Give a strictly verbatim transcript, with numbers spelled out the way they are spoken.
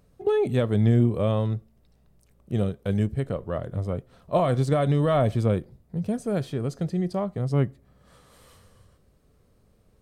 you have a new, um, you know, a new pickup ride. I was like, oh, I just got a new ride. She's like, man, cancel that shit. Let's continue talking. I was like,